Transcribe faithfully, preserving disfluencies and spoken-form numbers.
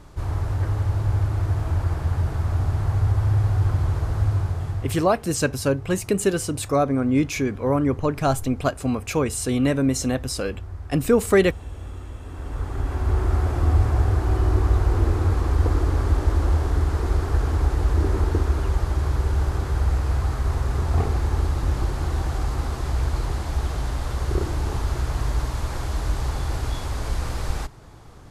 If you liked this episode, please consider subscribing on YouTube or on your podcasting platform of choice so you never miss an episode. And feel free to